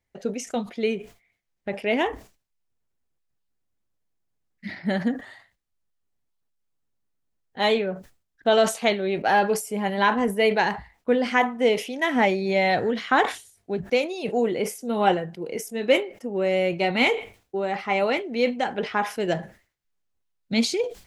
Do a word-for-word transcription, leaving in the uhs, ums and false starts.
اتوبيس كومبلي، فاكراها؟ ايوه. خلاص حلو، يبقى بصي هنلعبها ازاي بقى. كل حد فينا هيقول حرف، والتاني يقول اسم ولد واسم بنت وجماد وحيوان بيبدأ بالحرف ده. ماشي.